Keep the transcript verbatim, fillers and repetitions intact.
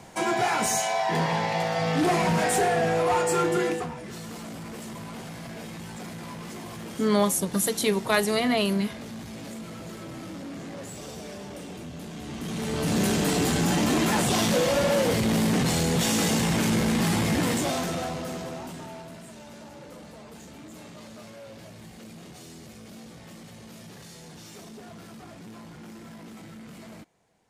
The best. Nossa, cansativo, quase um Enem, né?